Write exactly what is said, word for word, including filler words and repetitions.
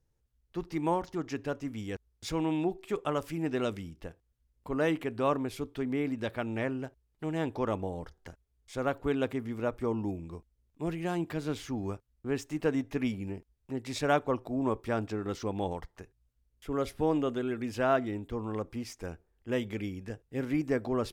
Tutti morti o gettati via, sono un mucchio alla fine della vita. Colei che dorme sotto i meli da cannella non è ancora morta, sarà quella che vivrà più a lungo. Morirà in casa sua, vestita di trine, e ci sarà qualcuno a piangere la sua morte. Sulla sponda delle risaie intorno alla pista lei grida e ride a gola